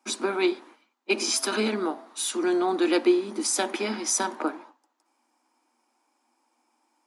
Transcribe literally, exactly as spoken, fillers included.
Shrewsbury existe réellement sous le nom de l'abbaye de Saint-Pierre et Saint-Paul.